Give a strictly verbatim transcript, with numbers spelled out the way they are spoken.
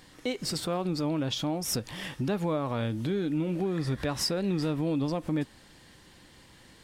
Et ce soir, nous avons la chance d'avoir de nombreuses personnes. Nous avons dans un premier temps